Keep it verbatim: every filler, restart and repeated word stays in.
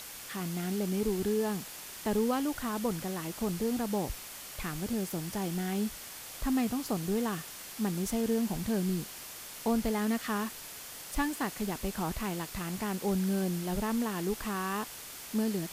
ขานนั้นเลยไม่รู้เรื่องแต่รู้ว่าลูกค้าบ่นกันหลายคนเรื่องระบบถามว่าเธอสนใจไหมทำไมต้องสนด้วยล่ะมันไม่ใช่เรื่องของเธอนี่โอนไปแล้วนะคะช่างศักดิ์ขยับไปขอถ่ายหลักฐานการโอนเงินแล้วร่ำลาลูกค้าเมื่อเหลือ